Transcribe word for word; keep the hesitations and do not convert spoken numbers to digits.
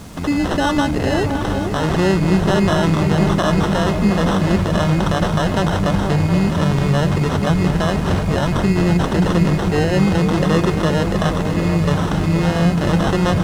Dieses Jahrmarkt ist, also dieser Mann und seine Veranstalten, das wird am Freitag stattfinden, im Laufe des Nachmittags. Die Ankündigungen sind in den Stellen und die Folgezeit ab achtzehn Uhr.